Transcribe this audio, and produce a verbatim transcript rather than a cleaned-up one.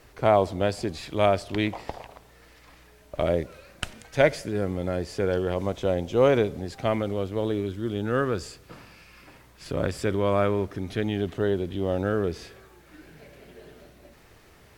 Kyle's message last week, I texted him and I said how much I enjoyed it, and his comment was, well, he was really nervous. So I said, well, I will continue to pray that you are nervous.